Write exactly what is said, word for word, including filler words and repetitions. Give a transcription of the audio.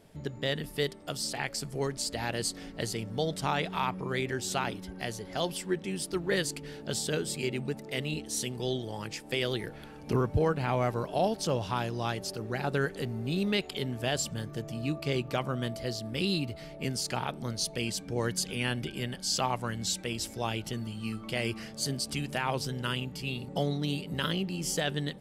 the benefit of SaxaVord's status as a multi-operator site, as it helps reduce the risk associated with any single launch failure. The report, however, also highlights the rather anemic investment that the U K government has made in Scotland spaceports and in sovereign spaceflight in the U K since two thousand nineteen. Only ninety-seven